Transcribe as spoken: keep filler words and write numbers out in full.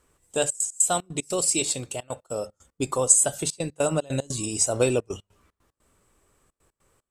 Thus, some dissociation can occur because sufficient thermal energy is available.